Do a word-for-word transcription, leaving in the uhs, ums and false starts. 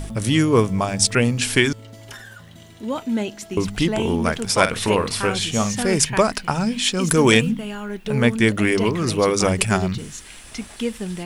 A view of my strange fizz. What makes these people like the sight of Flora's fresh young face, but I shall go in and make the agreeable as well as I can. To give them their